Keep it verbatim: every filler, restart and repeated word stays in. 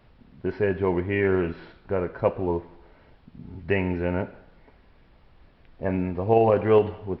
This edge over here has got a couple of dings in it. And the hole I drilled with